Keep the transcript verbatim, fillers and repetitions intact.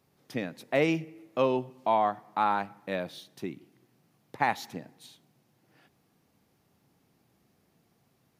tense. A O R I S T. Past tense.